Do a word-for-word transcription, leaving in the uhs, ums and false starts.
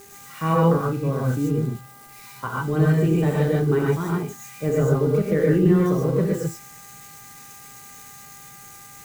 how people are feeling. Uh, one of the things I've done with my clients is I'll look at their emails, I'll look at this